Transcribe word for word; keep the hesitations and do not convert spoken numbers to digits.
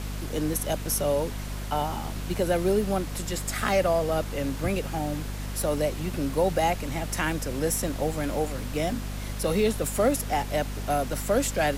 in this episode uh, because I really wanted to just tie it all up and bring it home so that you can go back and have time to listen over and over again. So here's the first uh, uh, the first strategy